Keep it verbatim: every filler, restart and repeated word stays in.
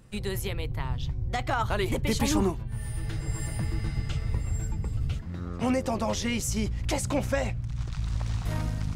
Du deuxième étage. D'accord. Allez, dépêchons-nous. On est en danger ici. Qu'est-ce qu'on fait?